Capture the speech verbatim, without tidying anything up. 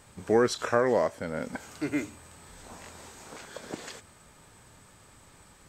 Boris Karloff in it.